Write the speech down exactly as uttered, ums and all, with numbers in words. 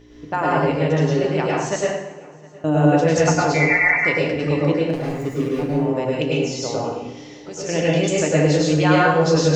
L'Italia che viaggia delle piazze Uh, per spazio tecnico che dipende di nuove e tensioni. Questa è una richiesta che adesso vediamo